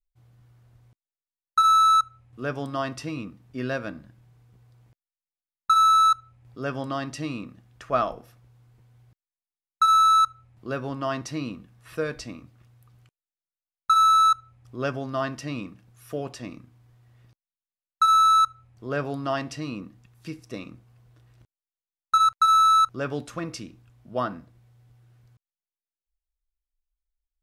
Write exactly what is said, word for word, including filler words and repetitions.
Level nineteen, eleven. Level nineteen, twelve. Level nineteen, thirteen. Level nineteen, fourteen. Level nineteen, fifteen. Level twenty, one.